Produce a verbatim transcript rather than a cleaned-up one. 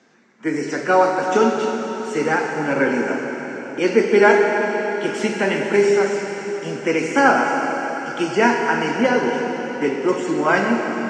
Desde Chacao hasta Chonchi será una realidad. Es de esperar que existan empresas interesadas y que ya a mediados del próximo año